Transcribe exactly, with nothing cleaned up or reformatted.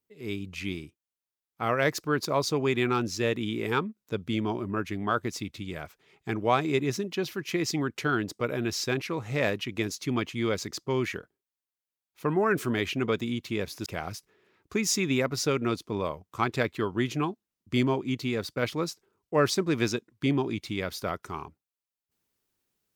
A G. Our experts also weighed in on Z E M, the B M O Emerging Markets E T F, and why it isn't just for chasing returns, but an essential hedge against too much U S exposure. For more information about the E T Fs discussed, please see the episode notes below, contact your regional B M O E T F specialist, or simply visit B M O E T Fs dot com.